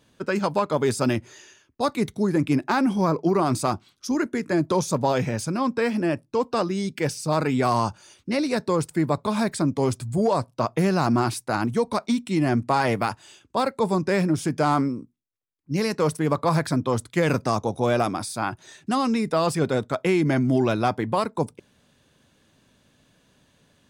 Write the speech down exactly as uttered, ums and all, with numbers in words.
tätä ihan vakavissa, niin pakit kuitenkin N H L-uransa suurin piirtein tuossa vaiheessa, ne on tehneet tota liikesarjaa neljätoista kahdeksantoista vuotta elämästään, joka ikinen päivä. Barkov on tehnyt sitä neljätoista kahdeksantoista kertaa koko elämässään. Nämä on niitä asioita, jotka ei mene mulle läpi. Barkov